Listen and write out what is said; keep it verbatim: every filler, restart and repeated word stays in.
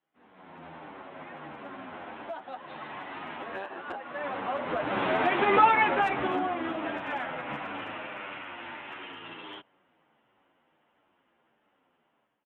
There's a motorcycle over there!